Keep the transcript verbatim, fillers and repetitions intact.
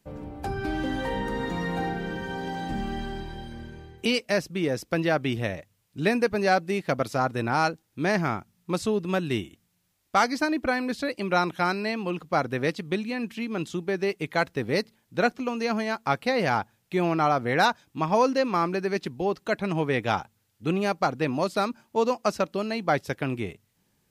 ਇਹ S B S Punjabi ਹੈ। ਲਹਿੰਦੇ ਪੰਜਾਬ ਦੀ ਖਬਰਸਾਰ ਦੇ ਨਾਲ ਮੈਂ ਹਾਂ ਮਸੂਦ ਮੱਲੀ। ਪਾਕਿਸਤਾਨੀ ਪ੍ਰਾਈਮ ਮਿਨਿਸਟਰ ਇਮਰਾਨ ਖਾਨ ਨੇ ਮੁਲਕ ਭਰ ਦੇ ਵਿੱਚ ਬਿਲੀਅਨ ਟਰੀ ਮਨਸੂਬੇ ਦੇ ਇਕੱਠ ਦੇ ਵਿੱਚ ਦਰਖਤ ਲਾਉਂਦਿਆਂ ਹੋਇਆਂ ਆਖਿਆ ਆ ਕਿ ਆਉਣ ਵਾਲਾ ਵੇੜਾ ਮਾਹੌਲ ਦੇ ਮਾਮਲੇ ਦੇ ਵਿੱਚ ਬਹੁਤ ਕਠਿਨ ਹੋਵੇਗਾ। ਦੁਨੀਆ ਭਰ ਦੇ ਮੌਸਮ ਉਦੋਂ ਅਸਰ ਤੋਂ ਨਹੀਂ ਬਚ ਸਕਣਗੇ।